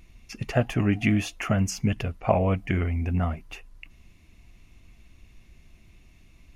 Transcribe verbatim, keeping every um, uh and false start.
It had to reduce transmitter power during the night.